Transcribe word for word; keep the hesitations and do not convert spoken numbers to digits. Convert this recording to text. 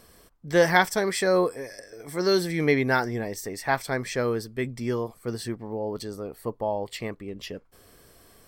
The halftime show, for those of you maybe not in the United States, halftime show is a big deal for the Super Bowl, which is the football championship.